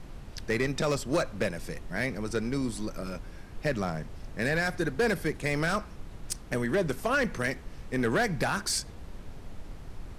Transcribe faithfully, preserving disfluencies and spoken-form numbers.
They didn't tell us what benefit, right? It was a news uh, headline. And then after the benefit came out, and we read the fine print in the reg docs,